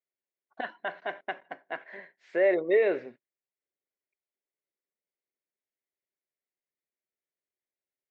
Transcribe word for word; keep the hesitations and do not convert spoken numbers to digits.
Sério mesmo?